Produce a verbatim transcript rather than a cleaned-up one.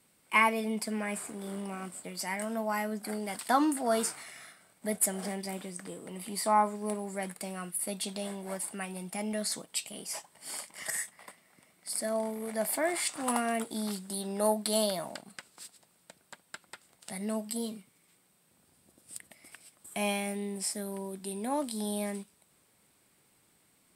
added into my singing monsters. I don't know why I was doing that dumb voice, but sometimes I just do. And if you saw a little red thing, I'm fidgeting with my Nintendo Switch case. So the first one is the no game. The no game. And so the no game